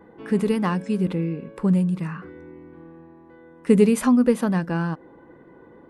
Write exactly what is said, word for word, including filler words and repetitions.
그들의 나귀들을 보내니라. 그들이 성읍에서 나가